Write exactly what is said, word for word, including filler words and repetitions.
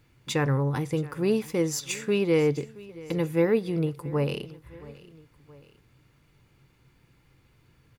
general. I think grief is treated in a very unique way.